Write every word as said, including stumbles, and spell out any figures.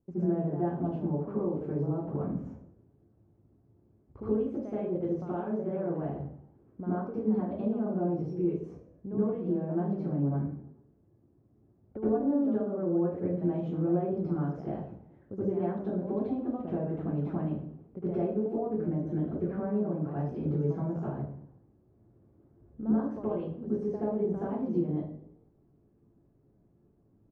is murder that much more cruel for his loved ones. Police have stated that as far as they're aware, Mark didn't have any ongoing disputes, nor did he owe money to anyone. The one million dollars reward for information relating to Mark's death was announced on the fourteenth of October twenty twenty, the day before the commencement of the coronial inquest into his homicide. Mark's body was discovered inside his unit